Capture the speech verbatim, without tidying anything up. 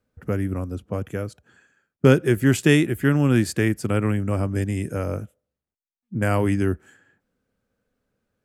about even on this podcast. But if your state, if you're in one of these states, and I don't even know how many uh, now either